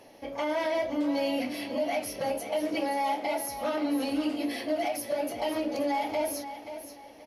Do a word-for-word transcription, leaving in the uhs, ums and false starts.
At me, never expect anything less from me. Never expect anything less.